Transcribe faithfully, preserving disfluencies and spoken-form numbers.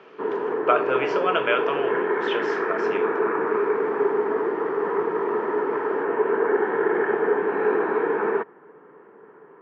But the recent one, the marathon was just last year.